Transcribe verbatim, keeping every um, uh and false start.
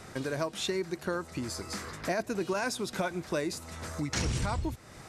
and to help shave the curved pieces. After the glass was cut and placed, we put copper